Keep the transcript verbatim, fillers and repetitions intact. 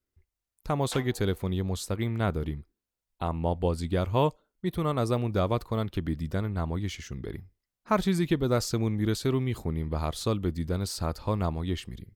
تماس‌های تلفنی مستقیم نداریم، اما بازیگرها میتونن ازمون دعوت کنن که به دیدن نمایششون بریم. هر چیزی که به دستمون میرسه رو میخونیم و هر سال به دیدن صدها نمایش میریم.